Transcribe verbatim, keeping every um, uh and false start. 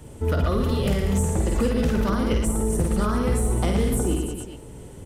For O E Ms, equipment providers, suppliers, M N Cs.